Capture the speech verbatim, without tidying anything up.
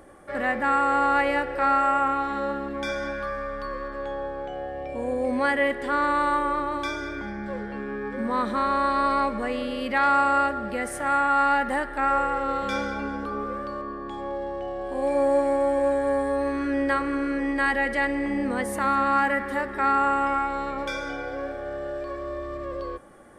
प्रदायका ओमर्था महावैराग्यसाधका ॐ नं नरजन्मसार्थका